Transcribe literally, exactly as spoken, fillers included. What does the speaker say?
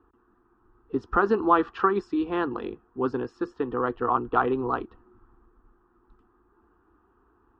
His present wife Tracy Hanley was an assistant director on Guiding Light.